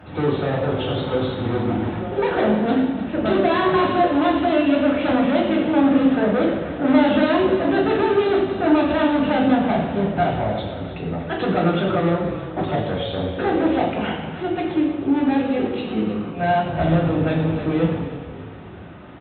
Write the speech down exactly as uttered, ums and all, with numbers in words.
To zaopatrzenie jest jedno. No chętnie. Idea nasze, nasze jego książek jest mądrejkowych. Uważam, że tego nie jest tłumaczone przez notację. A Fałaczewskiego. A czego go przekonał? Otwartością. Kontysaka. No taki najbardziej uczciwy. Na, a ja tutaj pracuję.